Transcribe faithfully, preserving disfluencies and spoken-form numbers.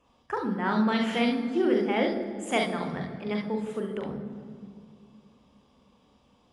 Come now, my friend, you will help, said Norman in a hopeful tone.